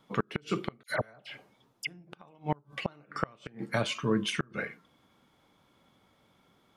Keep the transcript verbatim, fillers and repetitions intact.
participant at in Palomar Planet Crossing Asteroid Survey.